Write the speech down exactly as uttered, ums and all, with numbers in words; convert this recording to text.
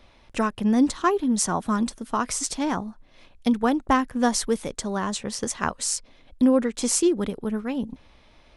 Draken then tied himself onto the fox's tail, and went back thus with it to Lazarus's house, in order to see what it would arrange.